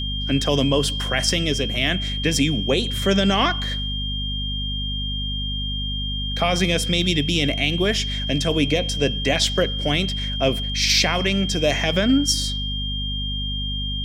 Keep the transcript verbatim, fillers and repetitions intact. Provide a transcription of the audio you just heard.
until the most pressing is at hand? Does he wait for the knock, causing us maybe to be in anguish until we get to the desperate point of shouting to the heavens?